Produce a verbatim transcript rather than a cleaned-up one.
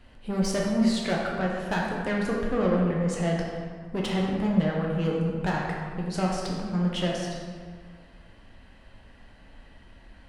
He was suddenly struck by the fact that there was a pillow under his head, which hadn't been there when he had leaned back, exhausted, on the chest.